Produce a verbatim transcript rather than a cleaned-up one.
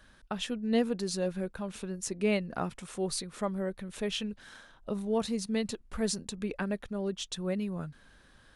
I should never deserve her confidence again after forcing from her a confession of what is meant at present to be unacknowledged to anyone.